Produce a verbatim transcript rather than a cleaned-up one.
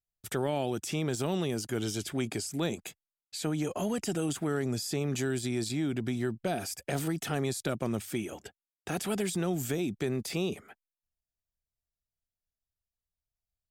After all, a team is only as good as its weakest link, so you owe it to those wearing the same jersey as you to be your best every time you step on the field. That's why there's no vape in team.